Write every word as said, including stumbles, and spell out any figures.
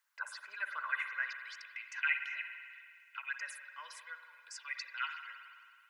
das viele von euch vielleicht nicht im Detail kennen, aber dessen Auswirkungen bis heute nachwirken.